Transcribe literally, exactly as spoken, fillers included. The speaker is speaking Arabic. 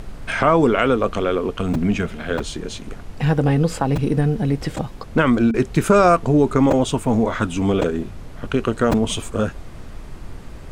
حاول على الأقل على الأقل ندمجها في الحياة السياسية. هذا ما ينص عليه إذن الاتفاق. نعم، الاتفاق هو كما وصفه أحد زملائي، حقيقة كان وصف